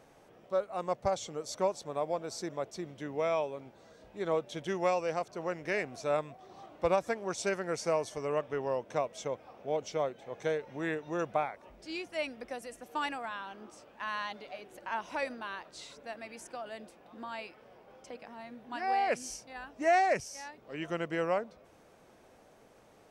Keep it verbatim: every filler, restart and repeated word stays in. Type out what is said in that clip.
But I'm a passionate Scotsman. I want to see my team do well, and you know, to do well they have to win games. Um, but I think we're saving ourselves for the Rugby World Cup, so watch out, okay? We're, we're back. Do you think, because it's the final round and it's a home match, that maybe Scotland might take it home, might yes. win? Yeah. Yes! Yeah. Are you going to be around?